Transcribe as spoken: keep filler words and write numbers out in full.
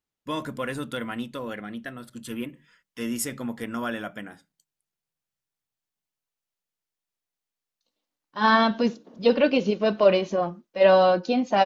Supongo que por eso tu hermanito o hermanita, no escuché bien, te dice como que no vale la pena. Ah, pues yo creo que sí fue por eso, pero quién sabe.